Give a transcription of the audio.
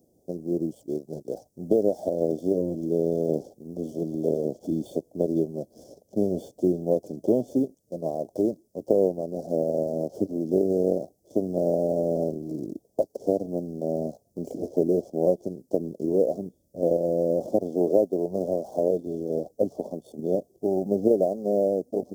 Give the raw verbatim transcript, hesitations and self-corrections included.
الفيروس بإذن الله. امبارح جاو النزل في شط مريم اثنين وستين مواطن تونسي كانوا عالقين، وتوا معناها في الولاية وصلنا أكثر من من ثلاثة آلاف مواطن تم إيواءهم، خرجوا غادروا منها حوالي ألف وخمسمائة، ومازال عندنا في